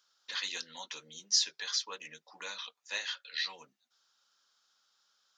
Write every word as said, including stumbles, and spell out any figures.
Le rayonnement domine se perçoit d'une couleur vert-jaune.